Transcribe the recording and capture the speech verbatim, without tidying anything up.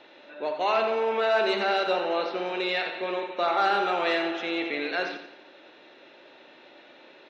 وقالوا ما لهذا الرسول يأكل الطعام ويمشي في الأسواق